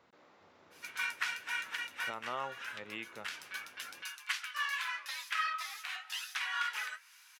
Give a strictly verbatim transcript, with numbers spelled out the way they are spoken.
канал рика